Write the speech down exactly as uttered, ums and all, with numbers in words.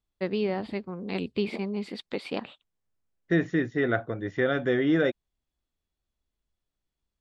bebida, según él dice, en ese especial. Sí, sí, sí, las condiciones de vida